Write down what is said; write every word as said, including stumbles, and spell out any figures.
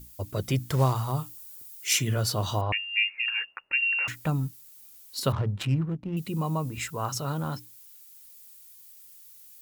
अपतित्वा शिरसः कष्टं सः जीवति इति मम विश्वासः नास्ति।